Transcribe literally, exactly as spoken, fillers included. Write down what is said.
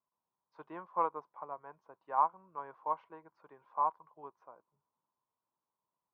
Zudem fordert das Parlament seit Jahren neue Vorschläge zu den Fahrt- und Ruhezeiten.